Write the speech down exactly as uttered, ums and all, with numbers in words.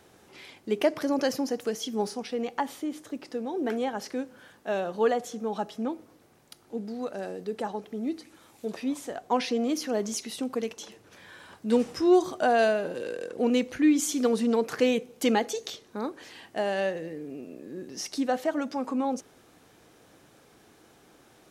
Les quatre présentations, cette fois-ci, vont s'enchaîner assez strictement, de manière à ce que, euh, relativement rapidement, au bout euh, de quarante minutes, on puisse enchaîner sur la discussion collective. Donc, pour, euh, on n'est plus ici dans une entrée thématique. Hein, euh, ce qui va faire le point commun